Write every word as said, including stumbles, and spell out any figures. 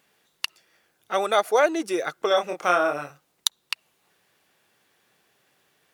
Ahunafo ani gye akplɔ ho paa.